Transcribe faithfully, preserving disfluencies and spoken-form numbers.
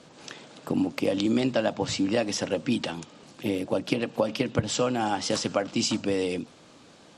como que alimenta la posibilidad que se repitan. Eh, cualquier, cualquier persona se hace partícipe de,